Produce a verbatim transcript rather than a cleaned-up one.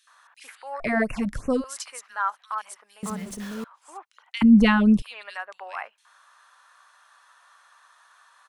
Before Eric had closed his mouth on his amazement, and down came another boy.